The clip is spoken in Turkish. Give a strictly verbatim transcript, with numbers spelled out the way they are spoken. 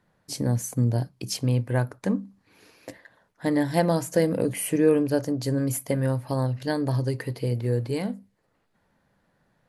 için aslında içmeyi bıraktım. Hani hem hastayım, öksürüyorum, zaten canım istemiyor falan filan, daha da kötü ediyor diye.